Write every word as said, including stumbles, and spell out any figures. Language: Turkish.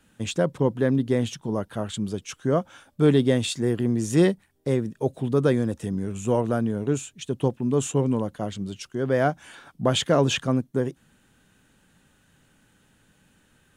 gençler problemli gençlik olarak karşımıza çıkıyor. Böyle gençlerimizi ev, okulda da yönetemiyoruz, zorlanıyoruz. İşte toplumda sorun olarak karşımıza çıkıyor veya başka alışkanlıkları